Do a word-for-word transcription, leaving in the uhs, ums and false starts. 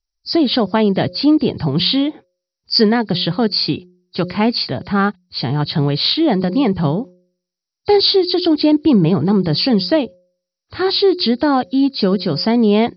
最受欢迎的经典童诗。自那个时候起，就开启了他想要成为诗人的念头。但是这中间并没有那么的顺遂，他是直到一九九三年